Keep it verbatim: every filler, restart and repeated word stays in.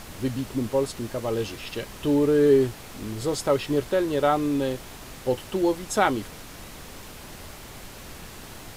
wybitnym polskim kawalerzyście, który został śmiertelnie ranny pod Tułowicami